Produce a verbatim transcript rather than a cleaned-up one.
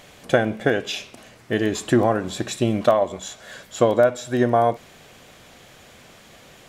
ten pitch, it is two hundred sixteen thousandths. So that's the amount